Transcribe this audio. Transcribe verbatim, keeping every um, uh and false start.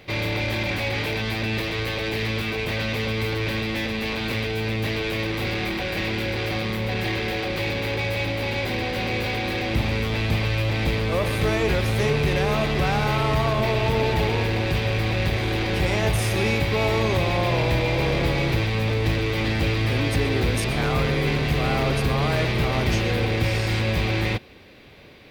Afraid of thinking out loud, can't sleep alone. Continuous counting clouds my conscience.